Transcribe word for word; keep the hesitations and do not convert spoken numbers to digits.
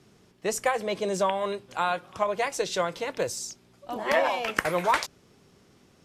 This guy's making his own uh, public access show on campus. Oh, nice. I've been watching.